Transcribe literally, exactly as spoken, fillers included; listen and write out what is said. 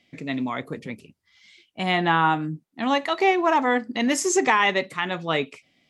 drinking anymore. I quit drinking. And, um, and we're like, okay, whatever. And this is a guy that kind of like